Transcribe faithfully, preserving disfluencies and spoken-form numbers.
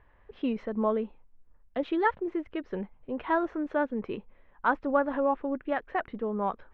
"Thank you," said Molly, and she left Missus Gibson in careless uncertainty as to whether her offer would be accepted or not.